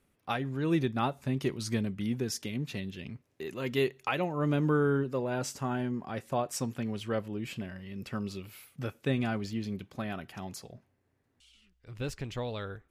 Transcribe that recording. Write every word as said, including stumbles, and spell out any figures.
I really did not think it was going to be this game-changing. It, like it, I don't remember the last time I thought something was revolutionary in terms of the thing I was using to play on a console. This controller